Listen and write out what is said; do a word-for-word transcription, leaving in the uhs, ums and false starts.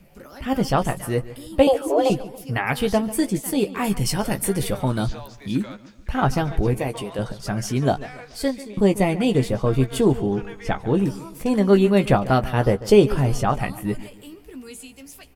他的小毯子被狐狸拿去当自己最爱的小毯子的时候呢，咦，他好像不会再觉得很伤心了，甚至会在那个时候去祝福小狐狸可以能够因为找到他的这块小毯子